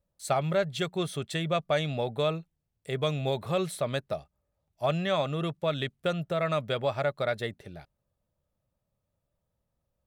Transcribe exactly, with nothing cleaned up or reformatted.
ସାମ୍ରାଜ୍ୟକୁ ସୂଚେଇବା ପାଇଁ ମୋଗଲ୍ ଏବଂ ମୋଘଲ୍ ସମେତ ଅନ୍ୟ ଅନୁରୂପ ଲିପ୍ୟନ୍ତରଣ ବ୍ୟବହାର କରାଯାଇଥିଲା ।